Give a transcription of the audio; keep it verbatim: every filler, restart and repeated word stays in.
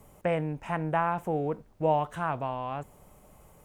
เป็นแพนด้าฟู้ดวอล์คค่ะบอส